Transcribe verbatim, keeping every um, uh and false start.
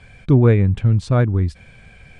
away and turn sideways.